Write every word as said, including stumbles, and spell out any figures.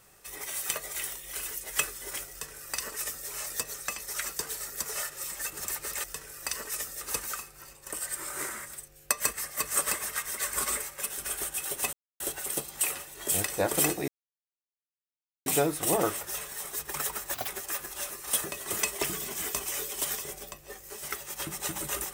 It definitely does work.